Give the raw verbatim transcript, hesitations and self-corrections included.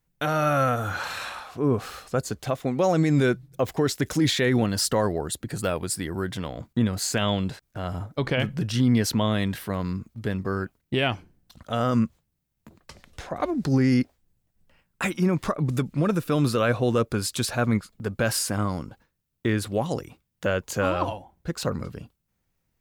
Uh, oof, that's a tough one. Well, I mean, the of course, the cliche one is Star Wars, because that was the original, you know, sound. Uh, okay. The, the genius mind from Ben Burtt. Yeah. Um, probably, I you know, pro- the, one of the films that I hold up as just having the best sound is WALL-E, that uh, oh. Pixar movie.